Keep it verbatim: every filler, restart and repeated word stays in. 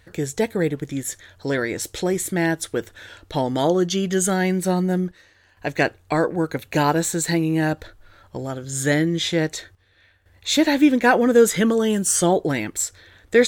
is decorated with these hilarious placemats with palmology designs on them. I've got artwork of goddesses hanging up, a lot of Zen shit. Shit, I've even got one of those Himalayan salt lamps. They're